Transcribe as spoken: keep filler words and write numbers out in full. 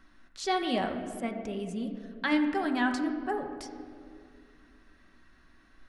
"Jenny-O," said Daisy, "I am going out in a boat."